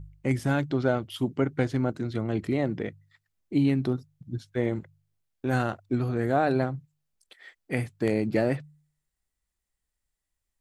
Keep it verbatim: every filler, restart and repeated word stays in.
Exacto, o sea, súper pésima atención al cliente. Y entonces, este, la, los de Gala, este, ya